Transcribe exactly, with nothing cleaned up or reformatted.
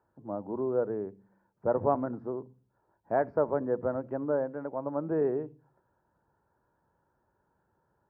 మా గురువు గారి పెర్ఫార్మెన్సు హ్యాట్స్ ఆఫ్ అని చెప్పాను. కింద ఏంటంటే కొంతమంది